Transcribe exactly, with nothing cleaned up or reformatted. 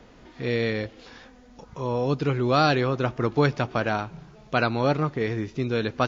eh, otros lugares, otras propuestas para, para movernos, que es distinto del espacio